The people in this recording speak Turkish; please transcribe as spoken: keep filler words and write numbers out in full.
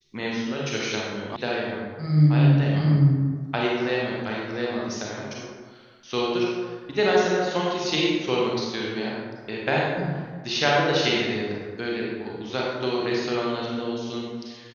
mevzusundan hiç hoşlanmıyorum. İddiayım. Hmm. Hayattayım. Hmm. Ayıklayamam. Ayıklayamadıysam çok zordur. Bir de ben sana son kez şeyi sormak istiyorum ya. E, ben dışarıda da şey dedim. Böyle uzak doğu restoranlarında olsun,